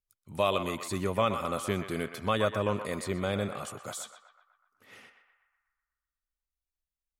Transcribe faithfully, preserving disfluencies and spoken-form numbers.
Valmiiksi jo vanhana syntynyt majatalon ensimmäinen asukas.